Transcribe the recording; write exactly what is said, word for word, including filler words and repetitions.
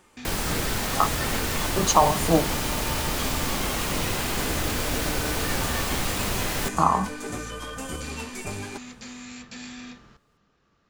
好，不重复。好。